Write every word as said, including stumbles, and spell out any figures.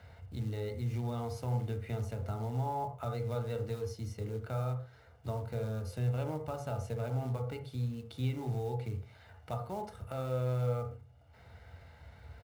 Ils, ils jouaient ensemble depuis un certain moment. Avec Valverde aussi, c'est le cas. Donc, euh, ce n'est vraiment pas ça. C'est vraiment Mbappé qui, qui est nouveau. Okay. Par contre, euh,